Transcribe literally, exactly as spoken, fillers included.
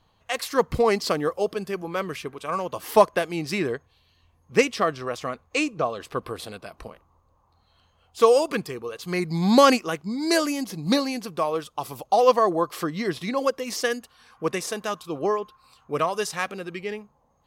extra points on your Open Table membership, which I don't know what the fuck that means either, they charge the restaurant eight dollars per person at that point. So Open Table, that's made money, like millions and millions of dollars off of all of our work for years. Do you know what they sent? What they sent out to the world when all this happened at the beginning?